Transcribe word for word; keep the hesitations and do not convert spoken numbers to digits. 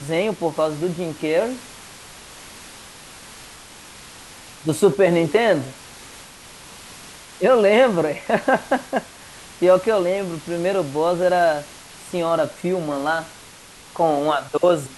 desenho por causa do Jim Carrey. Do Super Nintendo? Eu lembro. Pior que eu lembro, o primeiro boss era Senhora Pillman lá, com uma doze.